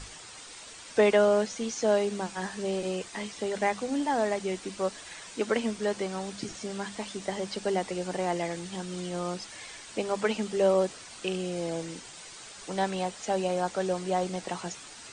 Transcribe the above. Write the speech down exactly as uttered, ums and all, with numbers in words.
Pero sí soy más de, ay, soy reacumuladora yo, tipo, yo por ejemplo tengo muchísimas cajitas de chocolate que me regalaron mis amigos. Tengo por ejemplo em, una amiga que se había ido a Colombia y me trajo así